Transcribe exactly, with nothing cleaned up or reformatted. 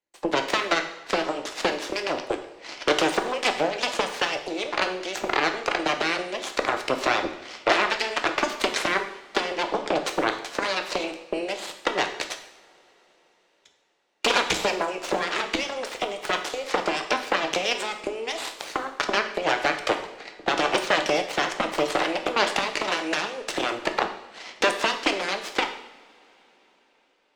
Dezember für rund fünf Minuten. Mit der Summe gewöhnlich ist sei ihm an diesem Abend in der Bahn nicht aufgefallen. Er habe den Akustikraum, der in der Unglücksnacht Feuer fing, nicht bemerkt. Die Abstimmung zur Halbierungsinitiative der S A G wird nicht so knapp wie erwartet. Bei der S A G zeichnet sich ein immer stärkerer Nein-Trend ab. Das zeigt die neueste